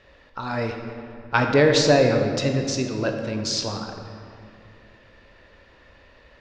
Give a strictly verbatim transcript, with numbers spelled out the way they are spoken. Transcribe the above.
I, I dare say I've a tendency to let things slide.